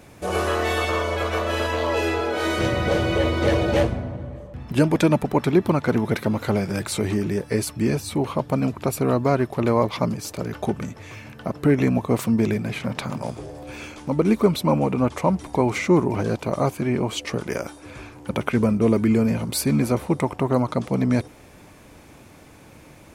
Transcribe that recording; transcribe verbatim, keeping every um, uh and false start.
Jambo tena popote lipo na karibu katika makala ya Kiswahili ya S B S. Hapa ni muktasari wa habari kwa leo Alhamisi tarehe kumi Aprili mwaka elfu mbili na ishirini na tano. Mabadiliko ya msimamo wa Donald Trump kwa ushuru hayataathiri Australia. Na takriban dola bilioni hamsini zafutwa kutoka makampuni mia